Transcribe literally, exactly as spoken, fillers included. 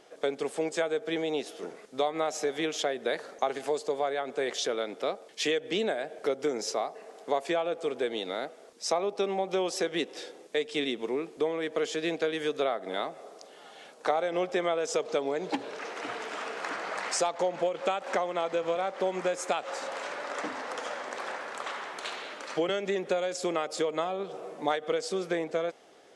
pentru funcția de prim-ministru, doamna Sevil Șaideh, ar fi fost o variantă excelentă și e bine că dânsa va fi alături de mine. Salut în mod deosebit echilibrul domnului președinte Liviu Dragnea, care în ultimele săptămâni s-a comportat ca un adevărat om de stat, punând interesul național mai presus de interes